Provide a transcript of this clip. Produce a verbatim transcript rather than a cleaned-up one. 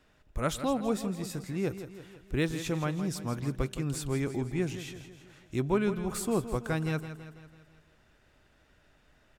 Прошло восемьдесят лет, прежде чем они смогли покинуть свое убежище, и более двухсот, пока не от...